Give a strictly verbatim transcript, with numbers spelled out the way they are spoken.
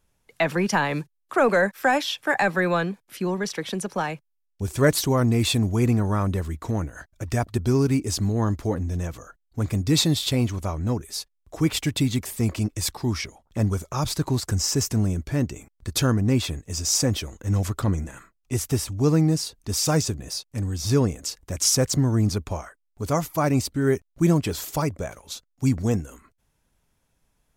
every time. Kroger, fresh for everyone. Fuel restrictions apply. With threats to our nation waiting around every corner, adaptability is more important than ever. When conditions change without notice, quick strategic thinking is crucial. And with obstacles consistently impending, determination is essential in overcoming them. It's this willingness, decisiveness, and resilience that sets Marines apart. With our fighting spirit, we don't just fight battles, we win them.